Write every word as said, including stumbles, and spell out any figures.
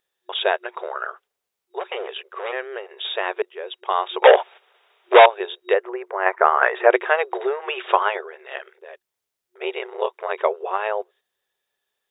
sat in a corner, looking as grim and savage as possible, while his deadly black eyes had a kind of gloomy fire in them that made him look like a wild